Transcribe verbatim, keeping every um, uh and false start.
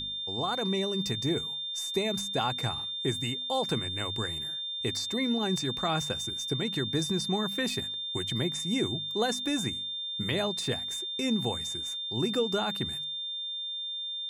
A lot of mailing to do. Stamps dot com is the ultimate no-brainer. It streamlines your processes to make your business more efficient, which makes you less busy. Mail checks, invoices, legal documents.